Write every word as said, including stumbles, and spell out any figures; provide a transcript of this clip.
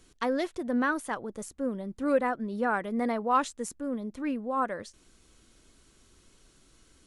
I lifted the mouse out with a spoon and threw it out in the yard, and then I washed the spoon in three waters.